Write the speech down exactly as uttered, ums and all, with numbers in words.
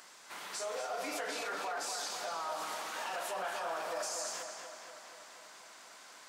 So a V thirteen request um, had a format kind of like this.